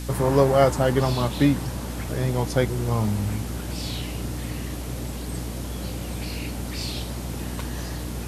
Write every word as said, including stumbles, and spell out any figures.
For a little while till I get on my feet. It ain't gonna take me long. Man.